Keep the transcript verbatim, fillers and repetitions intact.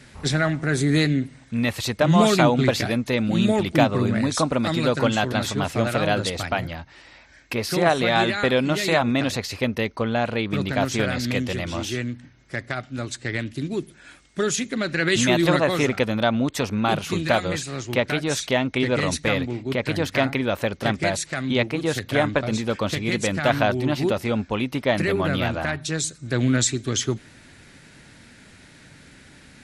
Será un presidente Necesitamos a un presidente muy implicado y muy comprometido con la transformación federal de España, que sea leal, pero no sea menos exigente con las reivindicaciones que tenemos. Me atrevo a decir que tendrá muchos más resultados que aquellos que han querido romper, que aquellos que han querido hacer trampas y aquellos que han pretendido conseguir ventajas de una situación política endemoniada.